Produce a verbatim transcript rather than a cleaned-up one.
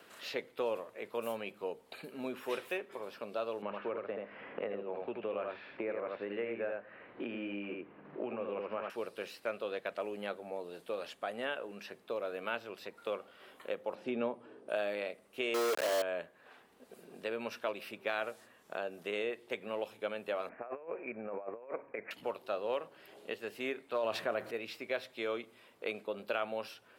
sector económico muy fuerte, por descontado el más fuerte en el conjunto de las tierras de Lleida y uno de los más fuertes tanto de Cataluña como de toda España, un sector además, el sector eh, porcino, eh, que eh, debemos calificar de tecnológicamente avanzado, innovador, exportador, es decir, todas las características que hoy encontramos